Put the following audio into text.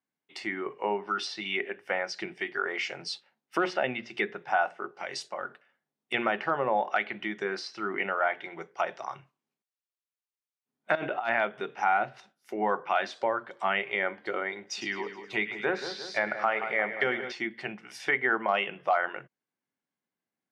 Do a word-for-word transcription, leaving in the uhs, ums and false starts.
to oversee advanced configurations. First, I need to get the path for PySpark. In my terminal, I can do this through interacting with Python. And I have the path for PySpark. I am going to take this, and I am going to configure my environment.